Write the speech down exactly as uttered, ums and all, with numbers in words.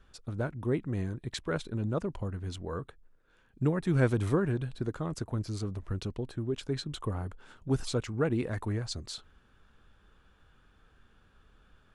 of that great man expressed in another part of his work, nor to have adverted to the consequences of the principle to which they subscribe with such ready acquiescence.